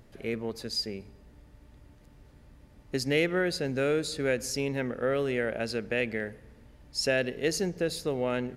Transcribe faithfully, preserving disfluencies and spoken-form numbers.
able to see. His neighbors and those who had seen him earlier as a beggar said, "Isn't this the one